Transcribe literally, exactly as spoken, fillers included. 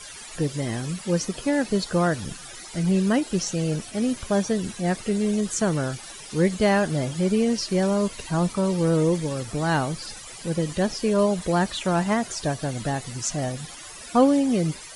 Goodman was the care of his garden, and he might be seen any pleasant afternoon in summer, rigged out in a hideous yellow calico robe or blouse, with a dusty old black straw hat stuck on the back of his head, hoeing in